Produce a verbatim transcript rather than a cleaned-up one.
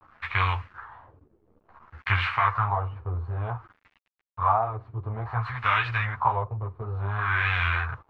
que eu, que eu de fato não gosto de fazer. Lá, tipo, eu tô meio sem atividade, daí me colocam pra fazer